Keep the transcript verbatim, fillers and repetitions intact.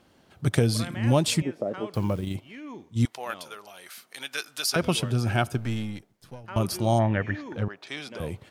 Because once you disciple somebody, you, you pour into their life. And it, discipleship doesn't have to be twelve months long every every Tuesday.